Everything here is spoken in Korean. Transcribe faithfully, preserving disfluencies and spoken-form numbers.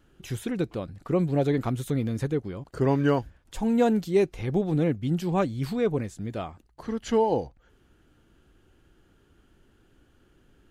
뉴스를 듣던 그런 문화적인 감수성이 있는 세대고요. 그럼요. 청년기의 대부분을 민주화 이후에 보냈습니다. 그렇죠.